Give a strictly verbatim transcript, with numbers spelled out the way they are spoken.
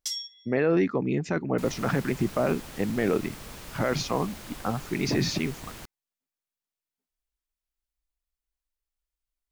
Melody comienza como el personaje principal en Melody, Her Song y Unfinished Symphony.